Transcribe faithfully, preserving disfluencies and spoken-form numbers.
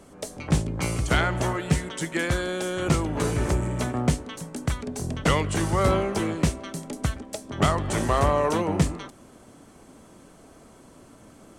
Time for you to get away. Don't you worry about tomorrow.